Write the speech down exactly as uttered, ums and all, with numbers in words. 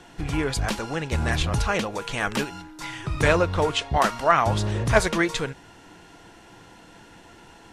Two years after winning a national title with Cam Newton, Baylor coach Art Briles has agreed to